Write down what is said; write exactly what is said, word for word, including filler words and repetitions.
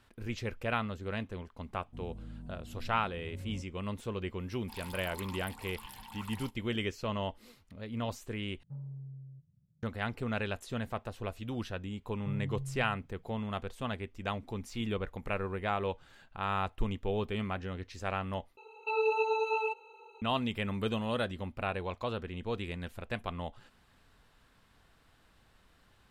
ricercheranno sicuramente il contatto eh, sociale e fisico, non solo dei congiunti, Andrea, quindi anche di, di tutti quelli che sono eh, i nostri, che è anche una relazione fatta sulla fiducia di, con un negoziante, con una persona che ti dà un consiglio per comprare un regalo a tuo nipote. Io immagino che ci saranno nonni che non vedono l'ora di comprare qualcosa per i nipoti che nel frattempo hanno